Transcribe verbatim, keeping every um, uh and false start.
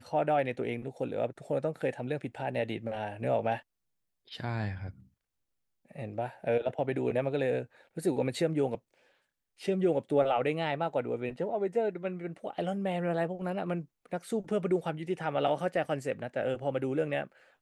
ข้อด้อยในตัวเองทุกคนหรือว่าทุกคนต้องเคยทำเรื่องผิดพลาดในอดีตมานึกออกไหมใช่ครับเห็นปะเออแล้วพอไปดูเนี่ยมันก็เลยรู้สึกว่ามันเชื่อมโยงกับเชื่อมโยงกับตัวเราได้ง่ายมากกว่าดูอเวนเจอร์อเวนเจอร์มันเป็นพวกไอรอนแมนอะไรพวกนั้นอ่ะมันนักสู้เพื่อประดุงความยุติธรรมอะเราก็เข้าใจคอนเซปต์นะแต่เออพอมาดูเรื่องเนี้ย